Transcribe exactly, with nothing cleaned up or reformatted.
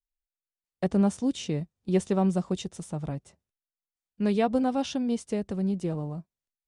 Это на случай, если вам захочется соврать. Но я бы на вашем месте этого не делала.